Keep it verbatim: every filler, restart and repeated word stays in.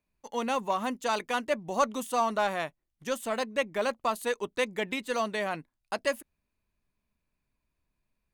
ਉਨ੍ਹਾਂ ਵਾਹਨ ਚਾਲਕਾਂ 'ਤੇ ਬਹੁਤ ਗੁੱਸਾ ਆਉਂਦਾ ਹੈ ਜੋ ਸੜਕ ਦੇ ਗਲਤ ਪਾਸੇ ਉੱਤੇ ਗੱਡੀ ਚਲਾਉਂਦੇ ਹਨ ਅਤੇ